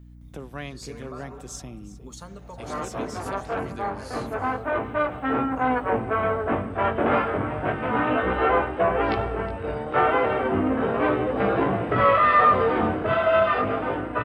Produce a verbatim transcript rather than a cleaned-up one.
The rank, they're ranked the same. Usando poco